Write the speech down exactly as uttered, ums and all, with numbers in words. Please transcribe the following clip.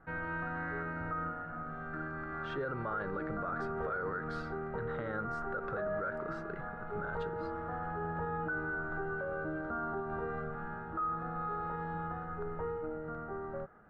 She had a mind like a box of fireworks, and hands that played recklessly with matches.